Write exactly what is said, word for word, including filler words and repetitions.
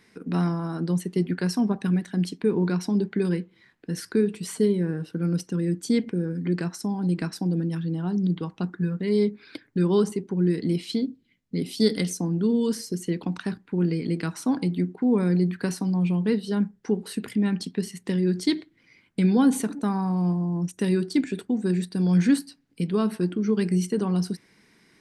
Ben, dans cette éducation, on va permettre un petit peu aux garçons de pleurer. Parce que, tu sais, euh, selon nos stéréotypes, euh, le garçon, les garçons de manière générale ne doivent pas pleurer. Le rose, c'est pour le- les filles. Les filles, elles sont douces, c'est le contraire pour les, les garçons. Et du coup, euh, l'éducation non genrée vient pour supprimer un petit peu ces stéréotypes. Et moi, certains stéréotypes, je trouve justement justes et doivent toujours exister dans la société.